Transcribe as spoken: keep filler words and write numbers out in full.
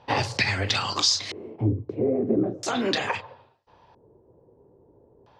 of Paradox and tear them asunder.